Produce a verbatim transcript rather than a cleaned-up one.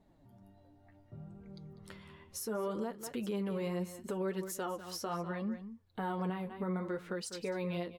So let's begin with the word itself, sovereign. Uh, when I remember first hearing it,